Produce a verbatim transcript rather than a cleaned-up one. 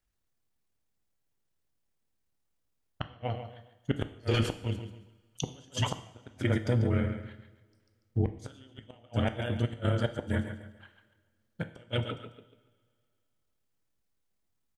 اه فكرة زي الفل. كتير جدا و ومسلي وهتلاقي الدنيا زي الفل يعني.